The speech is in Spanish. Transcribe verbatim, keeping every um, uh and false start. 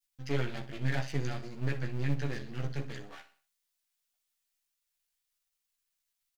nació en la primera ciudad independiente del norte peruano.